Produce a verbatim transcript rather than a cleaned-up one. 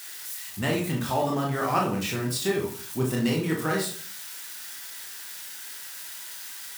Now you can call them on your auto insurance too, with the Name Your Price